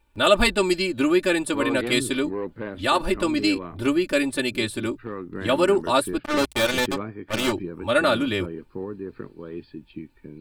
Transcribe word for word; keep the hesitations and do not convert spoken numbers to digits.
నలభై తొమ్మిది ధృవీకరించబడిన కేసులు, యాభై తొమ్మిది ధృవీకరించని కేసులు, ఎవరూ ఆసుపత్రిలో చేరలేదు మరియు మరణాలు లేవు.